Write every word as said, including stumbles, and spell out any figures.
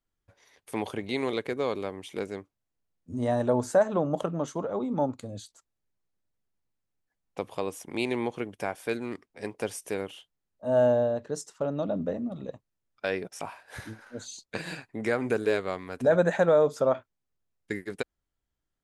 في مخرجين ولا كده ولا مش لازم؟ يعني لو سهل ومخرج مشهور قوي ممكن قشطة. طب خلاص، مين المخرج بتاع فيلم انترستيلر؟ آه كريستوفر نولان باين ولا ايه؟ ايوه صح. مش. جامدة اللعبة عامة. اللعبة دي حلوة قوي بصراحة. جبتها